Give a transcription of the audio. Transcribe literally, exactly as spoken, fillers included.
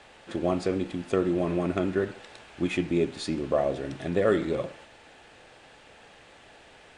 to one seventy-two dot thirty-one one hundred, we should be able to see the browser. And there you go.